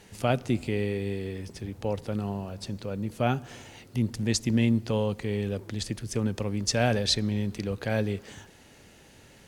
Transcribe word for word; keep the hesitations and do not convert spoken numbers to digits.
Fatti che ci riportano a cento anni fa, l'investimento che l'istituzione provinciale assieme agli enti locali